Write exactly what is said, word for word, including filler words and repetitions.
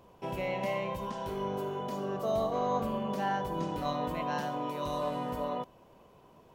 계획수 무덤 가수 너의 강요